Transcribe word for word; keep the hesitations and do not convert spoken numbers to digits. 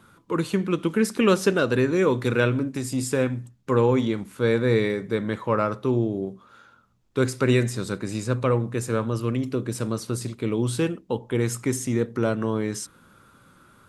Por ejemplo, ¿tú crees que lo hacen adrede o que realmente sí sea en pro y en fe de, de mejorar tu, tu experiencia? O sea, que sí sea para un que se vea más bonito, que sea más fácil que lo usen, ¿o crees que sí de plano es